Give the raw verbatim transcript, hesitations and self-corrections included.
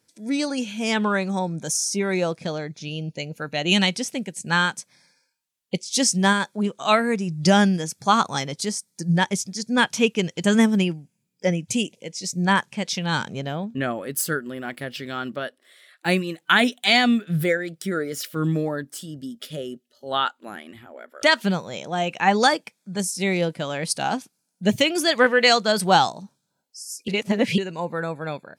really hammering home the serial killer gene thing for Betty. And I just think it's not, it's just not, we've already done this plot line. It's just not, it's just not taken, it doesn't have any, any teeth. It's just not catching on, you know? No, it's certainly not catching on. But I mean, I am very curious for more T B K plot line, however. Definitely. Like, I like the serial killer stuff. The things that Riverdale does well, Edith had to do them over and over and over.